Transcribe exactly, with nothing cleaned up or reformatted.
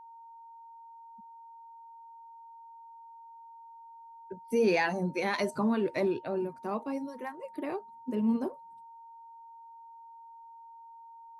Sí, Argentina es como el, el- el octavo país más grande, creo, del mundo.